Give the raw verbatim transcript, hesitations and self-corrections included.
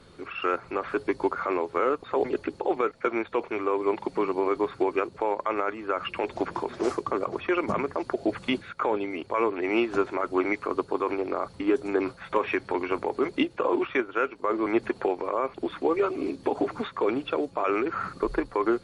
Już nasypy kurhanowe są nietypowe w pewnym stopniu dla obrządku pogrzebowego Słowian. Po analizach szczątków kostnych okazało się, że mamy tam pochówki z końmi palonymi, ze zmarłymi prawdopodobnie na jednym stosie pogrzebowym. I to już jest rzecz bardzo nietypowa u Słowian. Pochówków z koni ciałopalnych do tej pory